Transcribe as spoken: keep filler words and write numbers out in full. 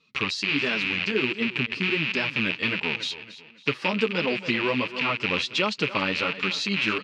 Proceed as we do in computing definite integrals. The fundamental theorem of calculus justifies our procedure